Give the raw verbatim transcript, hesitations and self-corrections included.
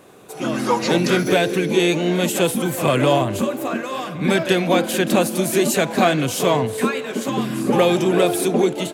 In dem Battle gegen mich hast du verloren. Mit dem Wack-Shit hast du sicher keine Chance. Bro, du rappst so wirklich